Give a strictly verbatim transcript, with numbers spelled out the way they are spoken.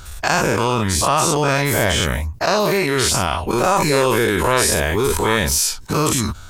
Add-ons, muscle manufacturing. Elevate your style with audio video pricing with Quince. Go to